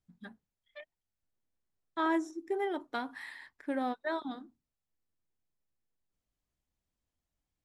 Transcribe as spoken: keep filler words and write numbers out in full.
아, 씨, 큰일 났다. 그러면,